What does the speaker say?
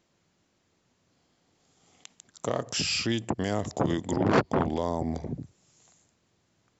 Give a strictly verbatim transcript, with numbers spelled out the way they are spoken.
как сшить мягкую игрушку ламу